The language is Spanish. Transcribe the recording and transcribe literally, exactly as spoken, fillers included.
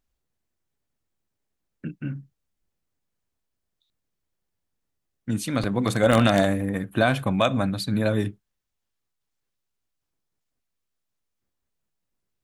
Encima hace poco sacaron una de Flash con Batman, no sé ni la vi.